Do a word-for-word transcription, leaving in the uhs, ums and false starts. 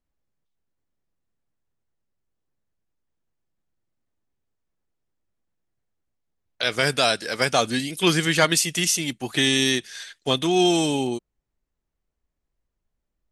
É verdade, é verdade. Inclusive, eu já me senti sim, porque quando